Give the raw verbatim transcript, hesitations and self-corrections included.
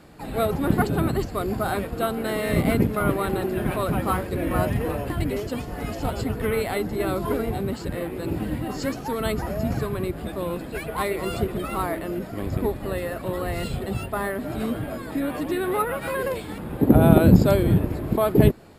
Well, it's my first time at this one, but I've done the uh, Edinburgh one and Follet Park in Glasgow. I think it's just such a great idea, a brilliant initiative, and it's just so nice to see so many people out and taking part, and Amazing. Hopefully it'll uh, inspire a few people to do it more. Uh, so five K